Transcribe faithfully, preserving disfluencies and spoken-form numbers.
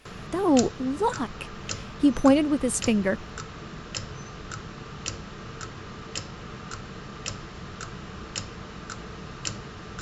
No, look! He pointed with his finger.